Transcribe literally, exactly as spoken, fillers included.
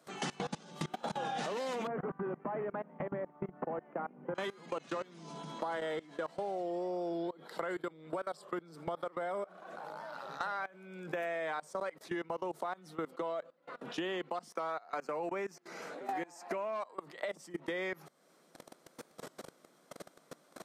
Hello and welcome to the Spider-Man M F C podcast. Tonight we're joined by the whole crowd in Witherspoon's Motherwell and uh, a select few Motherwell fans. We've got Jay, Buster as always, we've got Scott, we've got Essie, Dave.